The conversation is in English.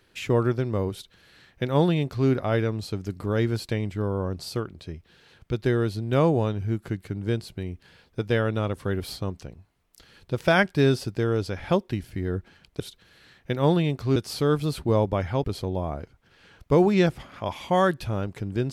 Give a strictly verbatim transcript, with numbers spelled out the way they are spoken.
shorter than most, and only include items of the gravest danger or uncertainty. But there is no one who could convince me that they are not afraid of something. The fact is that there is a healthy fear that and only includes that serves us well by helping us alive. But we have a hard time convincing